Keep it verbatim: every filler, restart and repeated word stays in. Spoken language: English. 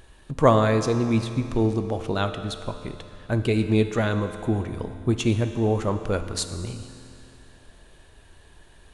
Surprised, I immediately pulled the bottle out of his pocket and gave me a dram of cordial, which he had brought on purpose for me.